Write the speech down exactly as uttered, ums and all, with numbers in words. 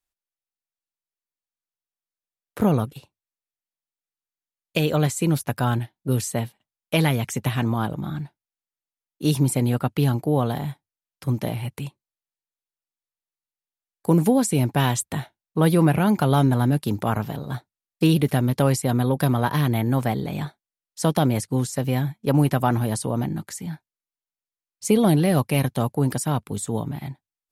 Prologi. Ei ole sinustakaan, Gusev, eläjäksi tähän maailmaan. Ihmisen, joka pian kuolee, tuntee heti. Kun vuosien päästä lojumme rankalammella mökin parvella, viihdytämme toisiamme lukemalla ääneen novelleja, sotamies Gusevia ja muita vanhoja suomennoksia. Silloin Leo kertoo, kuinka saapui Suomeen,